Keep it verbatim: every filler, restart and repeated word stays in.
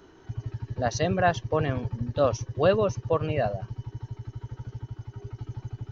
Las hembras ponen dos huevos por nidada.